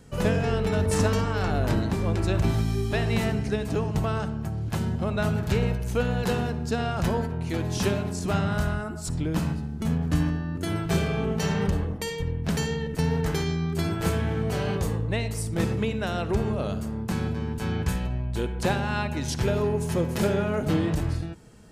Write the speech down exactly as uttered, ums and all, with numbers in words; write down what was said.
Hören Zahlen und sind, wenn ich endlich dummer und am Gipfel der Hockey schon zwanzig Glück. Nix mit meiner Ruhe, der Tag ist gelaufen für heute.